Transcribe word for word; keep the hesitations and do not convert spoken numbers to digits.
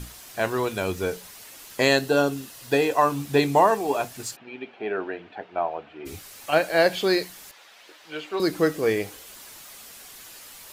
Everyone knows it. And um, they are they marvel at this communicator ring technology. I actually, just really quickly,